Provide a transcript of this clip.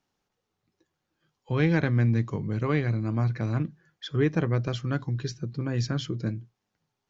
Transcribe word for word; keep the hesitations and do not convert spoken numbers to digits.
Hogeigarren mendeko berrogeigarren hamarkadan Sobietar Batasuna konkistatu nahi izan zuten.